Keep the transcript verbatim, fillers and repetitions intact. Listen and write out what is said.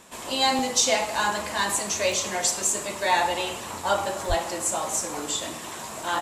and the check on the concentration or specific gravity of the collected salt solution.